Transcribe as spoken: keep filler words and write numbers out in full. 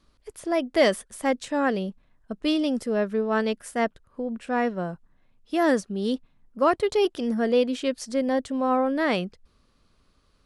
"It's like this," said Charlie, appealing to everyone except Hoopdriver. "Here's me. Got to take in her ladyship's dinner tomorrow night."